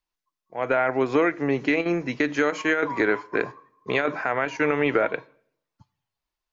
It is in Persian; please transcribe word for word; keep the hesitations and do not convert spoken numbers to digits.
مادربزرگ میگه این دیگه جاشو یاد گرفته، میاد همشونو میبره.